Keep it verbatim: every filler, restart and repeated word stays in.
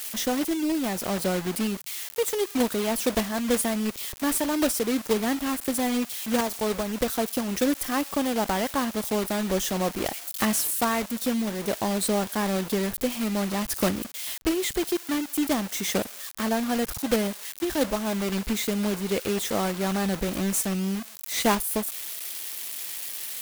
شاهد نوعی از آزار بودید، میتونید موقعیت رو به هم بزنید، مثلا با صدای بلند حرف بزنید یا از قربانی بخواید که اونجا رو ترک کنه و برای قهوه خوردن با شما بیاد. از فردی که مورد آزار قرار گرفته حمایت کنید. بهش بگید من دیدم چی شد. الان حالت خوبه؟ میخوای با هم بریم پیش مدیر اچ آر یا منابع انسانی؟ شفاف